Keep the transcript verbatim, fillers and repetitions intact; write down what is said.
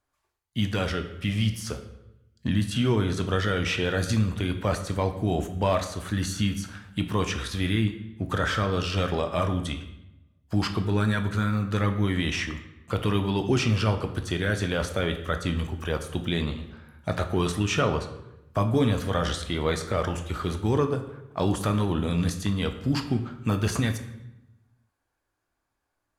И даже певица. Литье, изображающее разинутые пасти волков, барсов, лисиц и прочих зверей, украшало жерло орудий. Пушка была необыкновенно дорогой вещью, которую было очень жалко потерять или оставить противнику при отступлении. А такое случалось. Погонят вражеские войска русских из города, а установленную на стене пушку надо снять